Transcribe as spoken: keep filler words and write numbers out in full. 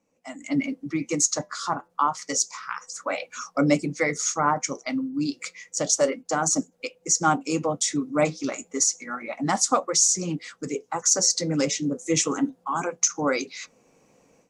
and, and it begins to cut off this pathway or make it very fragile and weak such that it doesn't, it's not able to regulate this area. And that's what we're seeing with the excess stimulation, the visual and auditory